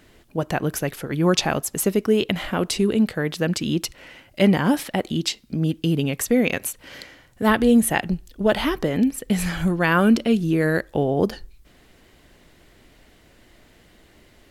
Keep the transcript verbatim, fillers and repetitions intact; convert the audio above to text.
what that looks like for your child specifically, and how to encourage them to eat enough at each meat eating experience. That being said, what happens is around a year old,